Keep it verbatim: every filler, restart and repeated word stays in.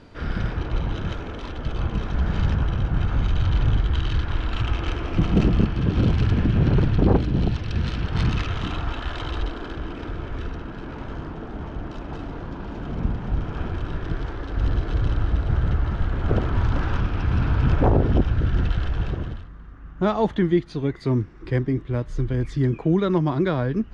Ja, auf dem Weg zurück zum Campingplatz sind wir jetzt hier in Kola nochmal angehalten.